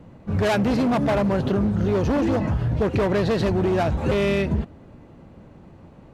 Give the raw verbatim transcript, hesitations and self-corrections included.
Grandísima para nuestro Río Sucio porque ofrece seguridad. Eh,